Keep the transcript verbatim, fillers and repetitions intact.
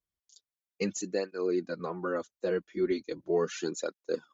Incidentally, the number of therapeutic abortions at the